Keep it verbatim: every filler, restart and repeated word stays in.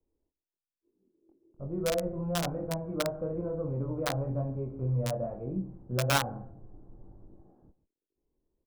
अभी भाई तुमने आमिर खान की बात कर दी ना, तो मेरे को भी आमिर खान की एक फिल्म याद आ गई, लगान।